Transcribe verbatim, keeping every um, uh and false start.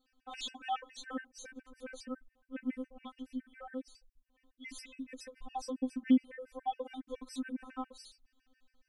You see, it's impossible for me to follow and closer in the house.